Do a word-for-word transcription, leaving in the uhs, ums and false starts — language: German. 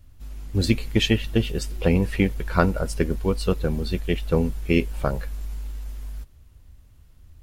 Musikgeschichtlich ist Plainfield bekannt als der Geburtsort der Musikrichtung P-Funk.